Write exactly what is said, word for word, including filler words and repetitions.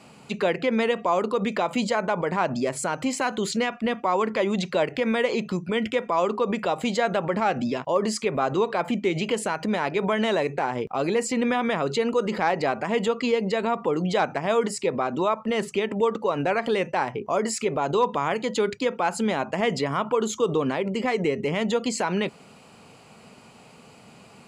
करके मेरे पावर को भी काफ़ी ज़्यादा बढ़ा दिया। साथ ही साथ उसने अपने पावर का यूज करके मेरे इक्विपमेंट के पावर को भी काफ़ी ज़्यादा बढ़ा दिया और इसके बाद वो काफ़ी तेजी के साथ में आगे बढ़ने लगता है। अगले सीन में हमें हाउचेन को दिखाया जाता है जो कि एक जगह पर रुक जाता है और इसके बाद वो अपने स्केट बोर्ड को अंदर रख लेता है और इसके बाद वो पहाड़ के चोटी के पास में आता है जहाँ पर उसको दो नाइट दिखाई देते हैं जो कि सामने